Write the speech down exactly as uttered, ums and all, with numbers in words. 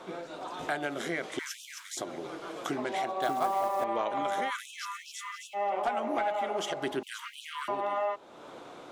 أنا نغير كيصلوا كل من حتى الله نغير قالهم ولكن واش حبيتوا